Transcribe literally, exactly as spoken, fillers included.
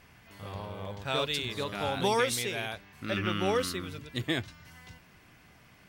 Oh, Pouty. Morrissey. Editor mm-hmm. Morrissey was in the... Yeah.